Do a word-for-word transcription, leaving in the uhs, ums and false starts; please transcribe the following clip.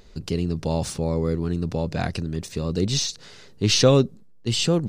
getting the ball forward, winning the ball back in the midfield. They just they showed they showed